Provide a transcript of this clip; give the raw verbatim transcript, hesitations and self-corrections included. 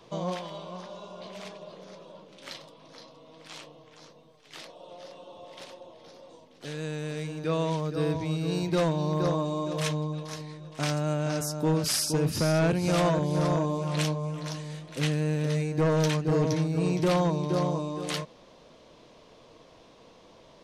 ای داده بیداد از قصه فریاد، ای داده بیداد